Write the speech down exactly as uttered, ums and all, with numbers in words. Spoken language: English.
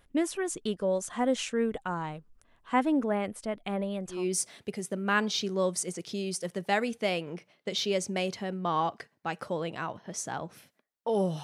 Mizra's eagles had a shrewd eye, having glanced at Annie and Tom. Because the man she loves is accused of the very thing that she has made her mark by calling out herself. Oh.